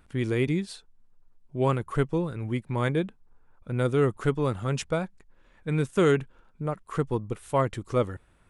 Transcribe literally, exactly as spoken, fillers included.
Three ladies, one a cripple and weak-minded, another a cripple and hunchback, and the third not crippled but far too clever.